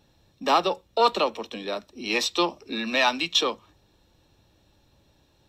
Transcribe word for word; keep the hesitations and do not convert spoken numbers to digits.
dado otra oportunidad, y esto me han dicho